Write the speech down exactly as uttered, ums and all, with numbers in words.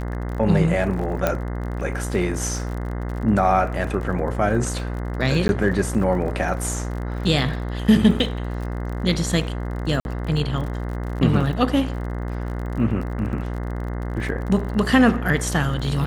only mm-hmm. animal that like stays not anthropomorphized. Right. They're, they're just normal cats. Yeah. Mm-hmm. They're just like, yo, I need help. And mm-hmm. we're like, okay. Mm-hmm. Mm-hmm. For sure. What, what kind of art style did you want